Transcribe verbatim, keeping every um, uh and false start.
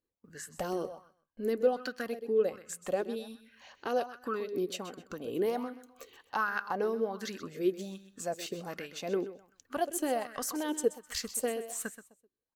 vzdal. Nebylo to tady kvůli zdraví, ale kvůli něčemu úplně jinému. A ano, moudří už vědí, za vším hledej ženu. V roce osmnáct set třicet se